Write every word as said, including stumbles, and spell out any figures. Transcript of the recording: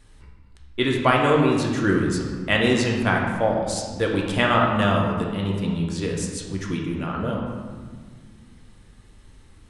It is by no means a truism, and is in fact false, that we cannot know that anything exists which we do not know.